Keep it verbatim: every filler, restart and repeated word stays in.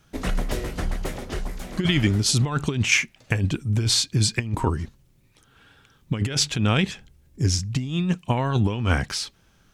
Good evening. This is Mark Lynch, and this is Inquiry. My guest tonight is Dean R. Lomax.